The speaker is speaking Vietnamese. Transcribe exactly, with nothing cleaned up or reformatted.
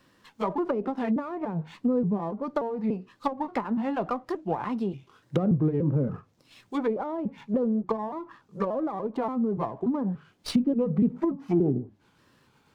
Và quý vị có thể nói rằng người vợ của tôi thì không có cảm thấy là có kết quả gì. Don't blame her. Quý vị ơi, đừng có đổ lỗi cho người vợ của mình. She cannot be fruitful.